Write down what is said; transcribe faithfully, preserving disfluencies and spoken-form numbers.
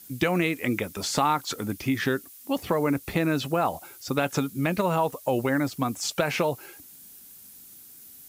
donate and get the socks or the t-shirt, we'll throw in a pin as well. So that's a Mental Health Awareness Month special.